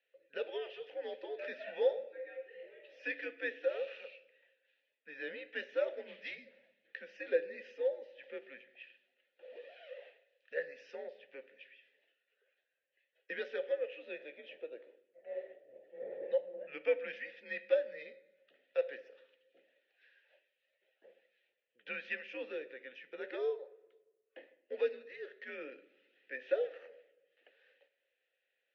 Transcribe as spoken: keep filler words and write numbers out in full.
La première chose qu'on entend très souvent, c'est que Pessah, les amis, Pessah, on nous dit que c'est la naissance du peuple juif. La naissance du peuple juif. Eh bien, c'est la première chose avec laquelle je ne suis pas d'accord. Non, le peuple juif n'est pas né à Pessah. Deuxième chose avec laquelle je ne suis pas d'accord, on va nous dire que Pessah,